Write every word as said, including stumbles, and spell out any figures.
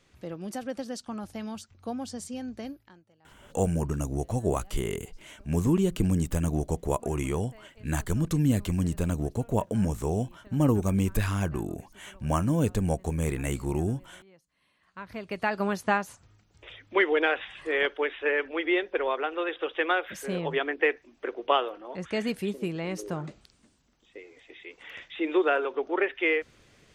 pero muchas veces desconocemos cómo se sienten ante la... O mundu na guoko gwake, muthuri akimunyita na guoko kwa urio, nake mutumia akimunyita na guoko kwa umotho, marugamite handu. Mwana oete moko meri na iguru. Ángel, ¿qué tal? ¿Cómo estás? Muy buenas, eh, pues eh, muy bien, pero hablando de estos temas, sí. eh, obviamente preocupado, ¿no? Es que es difícil, ¿eh, esto? Sí, sí, sí. Sin duda, lo que ocurre es que